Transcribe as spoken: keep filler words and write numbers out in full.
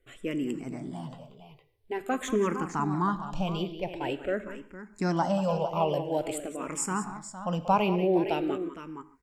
ja niin edelleen. Nämä kaksi nuorta tammaa, Penny ja Piper, joilla ei ollut alle vuotista varsaa, oli parin muun tamman